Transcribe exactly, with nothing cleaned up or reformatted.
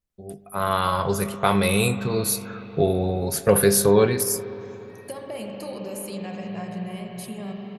a- os equipamentos, os professores. Também, tudo assim, na verdade, né? Tinha.